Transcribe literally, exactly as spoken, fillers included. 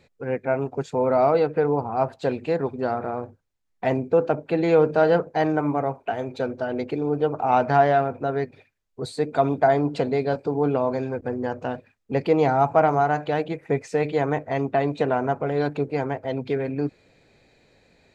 Return कुछ हो रहा हो या फिर वो हाफ चल के रुक जा रहा हो। एन तो तब के लिए होता है जब एन नंबर ऑफ टाइम चलता है, लेकिन वो जब आधा या मतलब एक उससे कम टाइम चलेगा तो वो लॉग एन में बन जाता है। लेकिन यहाँ पर हमारा क्या है कि फिक्स है कि हमें एन टाइम चलाना पड़ेगा, क्योंकि हमें एन की वैल्यू